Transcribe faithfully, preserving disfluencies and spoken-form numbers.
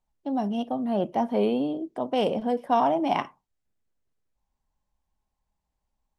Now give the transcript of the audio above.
Nhưng mà nghe câu này ta thấy có vẻ hơi khó đấy mẹ ạ.